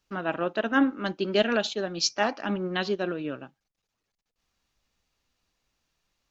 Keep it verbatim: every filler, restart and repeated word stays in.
de Rotterdam mantingué relació d'amistat amb Ignasi de Loiola.